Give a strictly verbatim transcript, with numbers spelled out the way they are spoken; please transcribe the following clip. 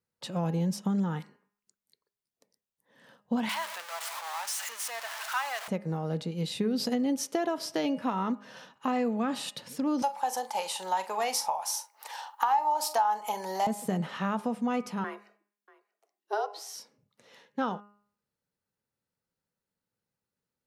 to audience online. What happened, of course, is that I had technology issues, and instead of staying calm, I rushed through the presentation like a racehorse. I was done in less than half of my time. Oops. Now,